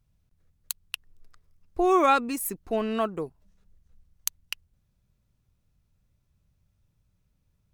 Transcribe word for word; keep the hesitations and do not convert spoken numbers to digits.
Porowa bi si pon no do.